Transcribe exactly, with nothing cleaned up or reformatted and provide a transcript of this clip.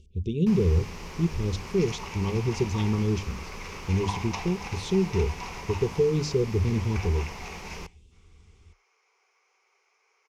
At the Indoor, he passed first on all his examinations, and his report was so good that the fairy said to him happily,